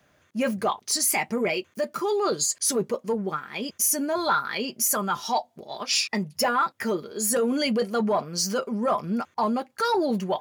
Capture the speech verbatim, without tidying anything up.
You've got to separate the colours. So we put the whites and the lights on a hot wash and dark colours only with the ones that run on a cold wash.